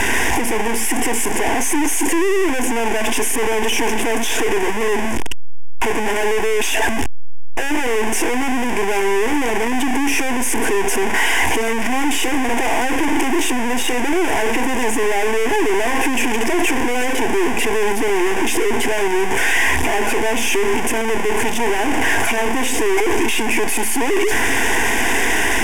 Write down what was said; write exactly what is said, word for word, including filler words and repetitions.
Mesela bu site site. Aslında sitenin en azından bahçesine bence çocuklar çıkarılır. Tabii mahallede yaşayan. Evet, ona bile güvenmiyorum ya. Bence bu şöyle sıkıntı. Yani her şey, hatta iPad'de de şimdi bir şeyde var ya, iPad'de de izlerliyorlar ya, ne yapıyor çocuklar çok merak ediyor. Televizyon yok, işte ekran yok, arkadaş yok, bir tane bakıcı var, kardeş de yok, işin kötüsü.